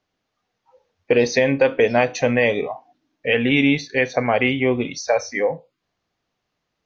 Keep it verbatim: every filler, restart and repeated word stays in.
Presenta penacho negro, el iris es amarillo grisáceo.